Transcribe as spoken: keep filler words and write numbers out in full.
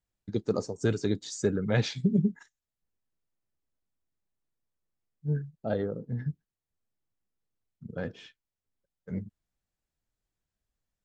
جبت الاسانسير بس ما جبتش السلم، ماشي. ايوه. ماشي.